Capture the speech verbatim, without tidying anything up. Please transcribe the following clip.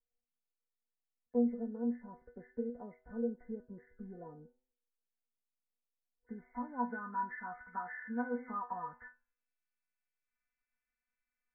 Unsere Mannschaft besteht aus talentierten Spielern. Die Feuerwehrmannschaft war schnell vor Ort.